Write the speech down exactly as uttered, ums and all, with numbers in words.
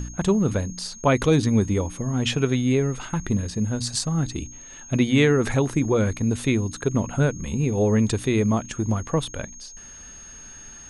At all events, by closing with the offer, I should have a year of happiness in her society, and a year of healthy work in the fields could not hurt me or interfere much with my prospects.